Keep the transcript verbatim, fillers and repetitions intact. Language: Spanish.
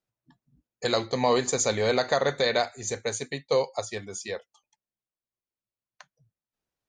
El automóvil se salió de la carretera y se precipitó hacia el desierto.